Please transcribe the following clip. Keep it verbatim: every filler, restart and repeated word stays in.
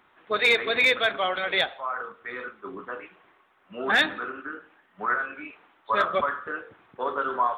பொதிகை பொதிகை பார்ப்பா உடனடியா பாடும் பேருந்து உதறி மூடிலிருந்து முழங்கி புறப்பட்டு போதருமா